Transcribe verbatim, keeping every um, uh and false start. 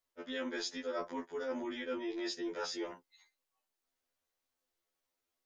habían vestido la púrpura murieron en esta invasión.